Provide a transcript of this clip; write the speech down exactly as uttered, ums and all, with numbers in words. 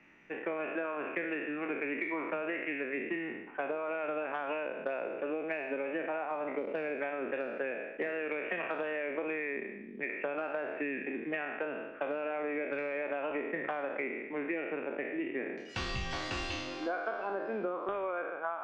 کومه دا مشکل دی چې زموږ د کلیپي ولسوالۍ کې د فیسین خده ولاړه ده هغه د څلور میاشتې د روژې پراخه باندې کوم څه بیانول چلن شوی یا د روشین خده یا بلې نقصانات داسې میانتن خده راوړي یا د هغه فیسین په اړه کوي موږ ډېر سره په تکلیف یو دا قطعا نسیم د